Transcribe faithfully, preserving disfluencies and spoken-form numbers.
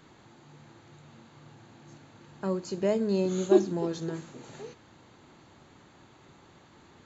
а у тебя не невозможно